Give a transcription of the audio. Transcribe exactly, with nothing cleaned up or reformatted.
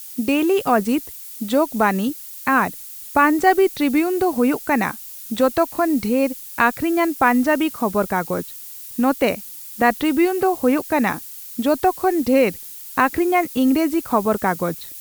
ᱰᱮᱭᱞᱤ ᱚᱡᱤᱛ, ᱡᱚᱜᱽᱵᱟᱱᱤ ᱟᱨ ᱯᱟᱧᱡᱟᱵᱤ ᱴᱨᱤᱵᱤᱭᱩᱱ ᱫᱚ ᱦᱳᱭᱳᱜ ᱠᱟᱱᱟ ᱡᱚᱛᱚ ᱠᱷᱚᱱ ᱰᱷᱮᱨ ᱟᱹᱠᱷᱨᱤᱧᱟᱱ ᱯᱟᱧᱡᱟᱵᱤ ᱠᱷᱚᱵᱚᱨ ᱠᱟᱜᱚᱡᱽ᱾ ᱱᱚᱛᱮ ᱫᱟ ᱴᱨᱤᱵᱤᱭᱩᱱ ᱫᱚ ᱦᱳᱭᱳᱜ ᱠᱟᱱᱟ ᱡᱚᱛᱚ ᱠᱷᱚᱱ ᱰᱷᱮᱨ ᱟᱹᱠᱷᱨᱤᱧᱟᱱ ᱤᱝᱨᱮᱡᱤ ᱠᱷᱚᱵᱚᱨ ᱠᱟᱜᱚᱡᱽ᱾